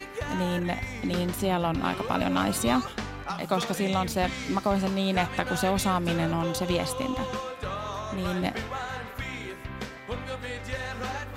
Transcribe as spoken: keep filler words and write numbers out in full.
niin, niin siellä on aika paljon naisia. Koska silloin se, mä koen sen niin, että kun se osaaminen on se viestintä, niin